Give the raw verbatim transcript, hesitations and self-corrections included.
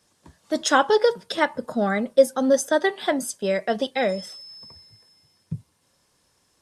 The Tropic of Capricorn is on the southern hemisphere of the Earth.